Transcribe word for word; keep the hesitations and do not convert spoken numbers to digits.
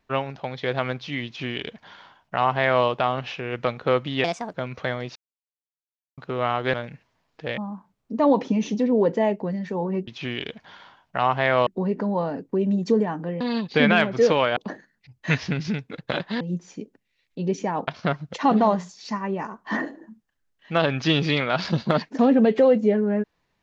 中同学他们聚一聚，然后还有当时本科毕业跟朋友一起歌啊，跟对。哦，但我平时就是我在国内的时候，我会聚，然后还有我会跟我闺蜜就两个人，嗯，对，那也不错呀，一起一个下午唱到沙哑，那很尽兴了。从什么周杰伦。